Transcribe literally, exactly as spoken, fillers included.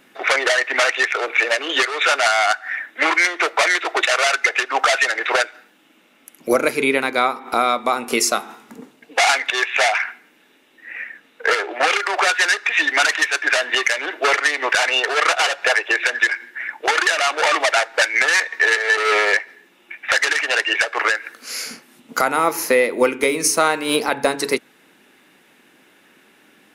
kufa midhaanitti mana keessa ol seenanii yeroo sana murniin tokko hammi tokko carraa argatee duukaa seenanii turan. Warra hiriira nagaa ba'an keessaa? Ba'an keessaa. Warri duukaa seenanittis mana keessatti isaan jeeqanii warri midhaanii warra alatti hafe keessan jira. Warri alaamoo aluma dhaabbannee sagalee keenya dhageessaa turreen. Kanaaf walga'iin isaanii addaan cite.